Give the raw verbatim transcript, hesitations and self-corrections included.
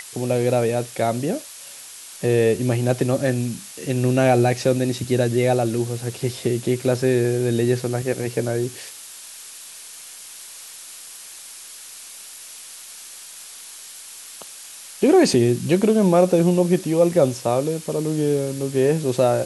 como la gravedad cambia. Eh, imagínate, ¿no? En, en una galaxia donde ni siquiera llega la luz, o sea, ¿qué, qué, qué clase de, de leyes son las que rigen ahí? Yo creo que sí, yo creo que Marte es un objetivo alcanzable para lo que, lo que es, o sea,